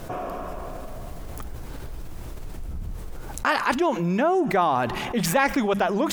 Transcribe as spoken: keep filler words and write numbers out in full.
I, I don't know God, exactly what that looks